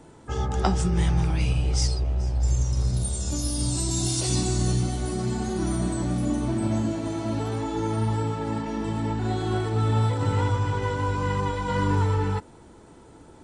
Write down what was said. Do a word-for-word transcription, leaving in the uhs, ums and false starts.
of memories.